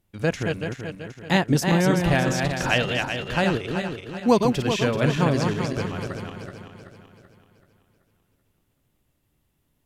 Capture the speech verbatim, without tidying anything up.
Veteran, veteran, veteran. At Miss My Arm Cast, Kylie, Kylie, Kylie, Kylie. Welcome to the show, and how is your week been, my friend?